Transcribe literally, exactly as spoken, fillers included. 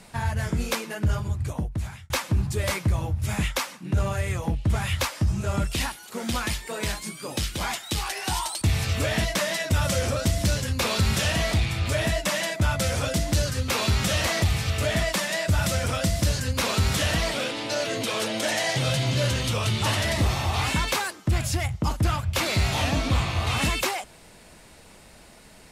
사랑이 난 너무 고파 되고파 너의 오빠 널 갖고 말 거야 두고 봐 왜 내 맘을 흔드는 건데 왜 내 맘을 흔드는 건데 왜 내 맘을 흔드는 건데 흔드는 건데 흔드는 건데 아빠 대체 어떻게